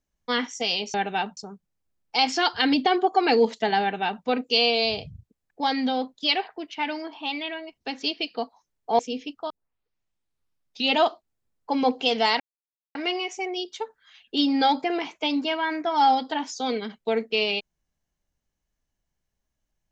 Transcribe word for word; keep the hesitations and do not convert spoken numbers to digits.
hace eso, ¿verdad? Eso a mí tampoco me gusta, la verdad, porque cuando quiero escuchar un género en específico o específico, quiero como quedarme en ese nicho y no que me estén llevando a otras zonas, porque